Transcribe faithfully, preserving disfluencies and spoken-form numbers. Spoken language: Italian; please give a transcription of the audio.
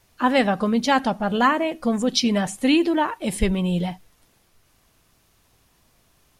Aveva cominciato a parlare con vocina stridula e femminile.